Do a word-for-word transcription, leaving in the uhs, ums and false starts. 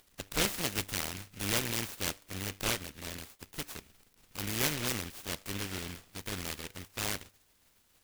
A portion of the time, the young man slept in an apartment known as the kitchen, and the young woman slept in the room with her mother and father.